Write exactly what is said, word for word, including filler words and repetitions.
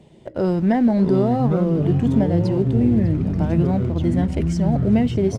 Heu, même en dehors, heu, de toute maladie auto-immune, par exemple pour des infections ou même chez les